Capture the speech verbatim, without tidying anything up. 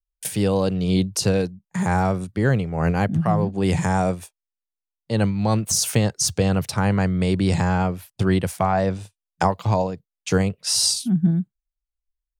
feel a need to have beer anymore. And I mm-hmm. probably have, in a month's fan, span of time, I maybe have three to five alcoholic drinks. Mm-hmm.